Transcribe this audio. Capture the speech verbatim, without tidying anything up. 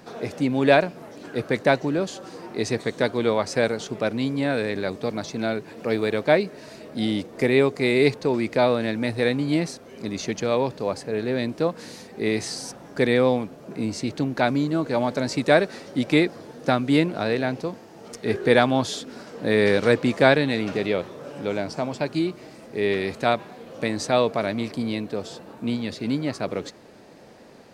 estimular espectáculos. Ese espectáculo va a ser Super Niña, del autor nacional Roy Berocay, y creo que esto, ubicado en el mes de la niñez, el dieciocho de agosto va a ser el evento, es, creo, insisto, un camino que vamos a transitar y que también, adelanto, esperamos eh, repicar en el interior. Lo lanzamos aquí, eh, está pensado para mil quinientos niños y niñas aproximadamente.